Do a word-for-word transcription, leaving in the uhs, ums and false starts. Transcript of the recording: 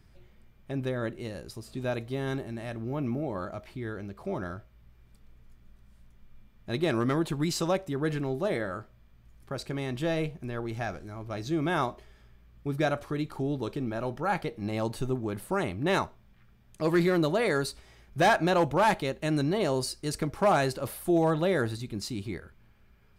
And there it is. Let's do that again and add one more up here in the corner. And again, remember to reselect the original layer. Press Command J, and there we have it. Now, if I zoom out, we've got a pretty cool looking metal bracket nailed to the wood frame. Now, over here in the layers, that metal bracket and the nails is comprised of four layers, as you can see here.